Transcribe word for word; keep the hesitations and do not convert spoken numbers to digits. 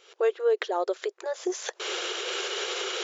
Where do a cloud of fitness is?